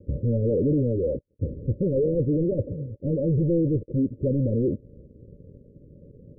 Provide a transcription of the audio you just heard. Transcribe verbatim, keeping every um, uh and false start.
You know, what, what do you want to do? Where else are you going to go? And, and so they just keep spending money